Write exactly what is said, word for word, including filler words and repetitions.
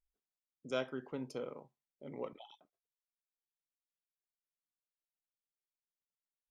Zachary Quinto and whatnot.